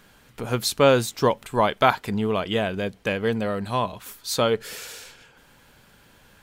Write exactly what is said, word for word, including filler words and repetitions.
But have Spurs dropped right back? And you were like, yeah, they're they're in their own half. So